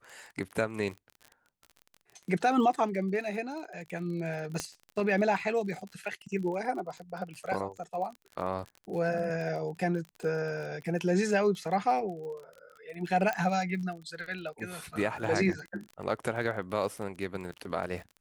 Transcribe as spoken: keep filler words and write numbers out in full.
جبتها منين؟ جبتها من مطعم جنبنا هنا، كان بس هو بيعملها حلوه، بيحط فراخ كتير جواها، انا بحبها بالفراخ اه. اكتر طبعا. اه. و- وكانت كانت لذيذه قوي بصراحه، ويعني مغرقها بقى جبنه موتزاريلا وكده، اوف، دي احلى حاجه. فلذيذه. انا اكتر حاجه بحبها اصلا الجبن اللي بتبقى عليها.